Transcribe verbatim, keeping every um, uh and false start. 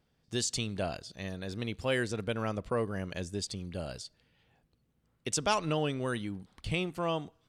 this team does, and as many players that have been around the program as this team does. It's about knowing where you came from,